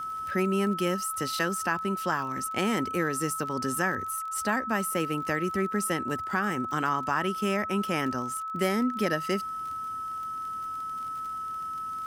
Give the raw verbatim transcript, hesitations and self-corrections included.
Premium gifts to show-stopping flowers and irresistible desserts. Start by saving thirty-three percent with Prime on all body care and candles. Then get a fifty